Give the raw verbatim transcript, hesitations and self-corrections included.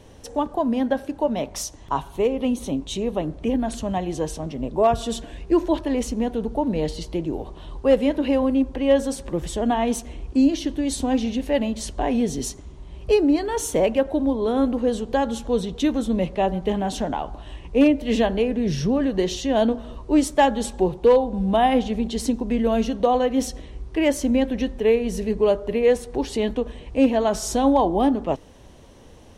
com a Comenda Ficomex. A feira incentiva a internacionalização de negócios e o fortalecimento do comércio exterior. O evento reúne empresas, profissionais e instituições de diferentes países. E Minas segue acumulando resultados positivos no mercado internacional. Entre janeiro e julho deste ano, o estado exportou mais de vinte e cinco bilhões de dólares, crescimento de três vírgula três por cento em relação ao ano passado.